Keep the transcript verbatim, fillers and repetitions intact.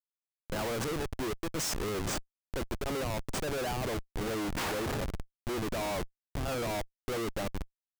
Now what I was able to do with this is take the dummy off, set it out away, away from the dog, turn it off, throw it down,